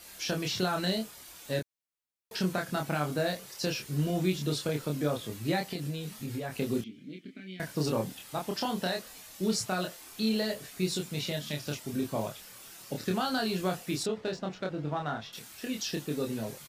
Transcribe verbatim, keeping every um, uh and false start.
przemyślany, o czym tak naprawdę chcesz mówić do swoich odbiorców, w jakie dni i w jakie godziny. I pytanie, jak to zrobić. Na początek ustal, ile wpisów miesięcznie chcesz publikować. Optymalna liczba wpisów to jest na przykład dwanaście, czyli trzy tygodniowe.